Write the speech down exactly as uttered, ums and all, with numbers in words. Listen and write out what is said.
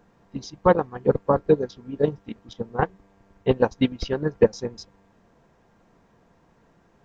Participa la mayor parte de su vida institucional en las divisiones de ascenso.